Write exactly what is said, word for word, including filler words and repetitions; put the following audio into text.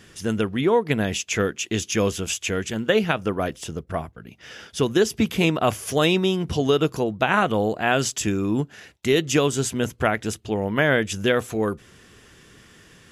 Then the reorganized church is Joseph's church, and they have the rights to the property. So this became a flaming political battle as to, did Joseph Smith practice plural marriage? Therefore,